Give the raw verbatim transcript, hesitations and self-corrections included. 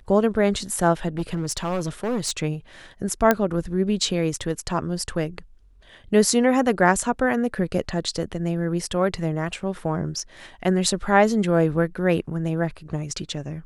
Golden Branch itself had become as tall as a forest tree, and sparkled with ruby cherries to its topmost twig. No sooner had the grasshopper and the cricket touched it than they were restored to their natural forms, and their surprise and joy were great when they recognized each other.